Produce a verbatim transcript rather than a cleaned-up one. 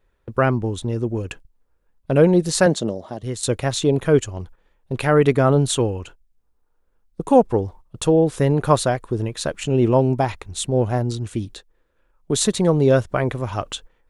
the brambles near the wood, and only the sentinel had his Circassian coat on and carried a gun and sword. The corporal, a tall, thin Cossack with an exceptionally long back and small hands and feet, was sitting on the earth bank of a hut